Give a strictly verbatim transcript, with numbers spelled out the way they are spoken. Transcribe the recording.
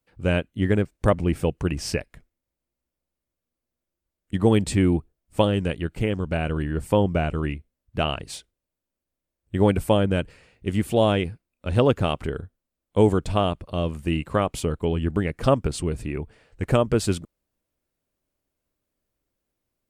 that you're going to probably feel pretty sick. You're going to find that your camera battery or your phone battery dies. You're going to find that if you fly a helicopter over top of the crop circle, or you bring a compass with you, the compass is